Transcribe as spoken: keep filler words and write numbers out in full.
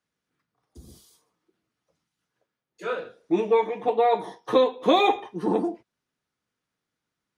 Good. You got to come out.